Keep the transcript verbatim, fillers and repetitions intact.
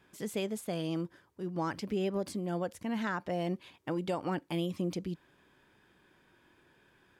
to stay the same. We want to be able to know what's going to happen, and we don't want anything to be